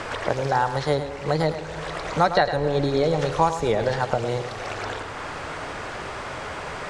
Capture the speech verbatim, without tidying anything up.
วานิลาไม่ใช่ไม่ใช่นอกจากจะมีดียังมีข้อเสียด้วยครับตอนนี้